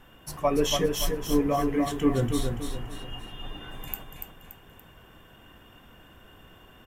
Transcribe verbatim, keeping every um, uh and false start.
Scholarships to Laundry students.